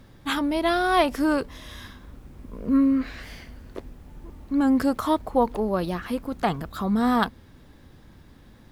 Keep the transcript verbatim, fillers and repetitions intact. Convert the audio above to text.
ทำไม่ได้คือมึงคือครอบครัวกูอะอยากให้กูแต่งกับเขามาก